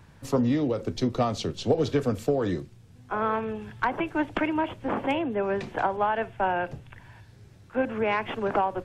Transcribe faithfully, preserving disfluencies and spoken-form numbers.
From you at the two concerts, what was different for you? Um, I think it was pretty much the same. There was a lot of uh, good reaction with all the